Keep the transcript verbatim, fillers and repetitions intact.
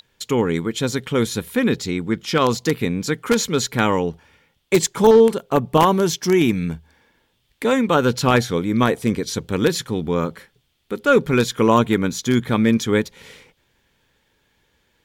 story which has a close affinity with Charles Dickens' A Christmas Carol. It's called Obama's Dream. Going by the title, you might think it's a political work, but though political arguments do come into it,